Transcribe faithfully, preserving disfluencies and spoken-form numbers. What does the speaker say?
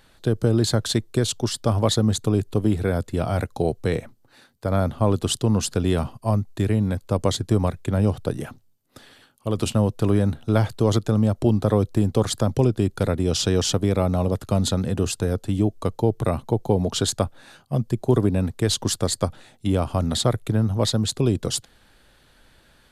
D P:n lisäksi keskusta, vasemmistoliitto, vihreät ja R K P. Tänään hallitustunnustelija Antti Rinne tapasi työmarkkinajohtajia. Hallitusneuvottelujen lähtöasetelmia puntaroittiin torstain Politiikkaradiossa, jossa vieraana olivat kansanedustajat Jukka Kopra kokoomuksesta, Antti Kurvinen keskustasta ja Hanna Sarkkinen vasemmistoliitosta.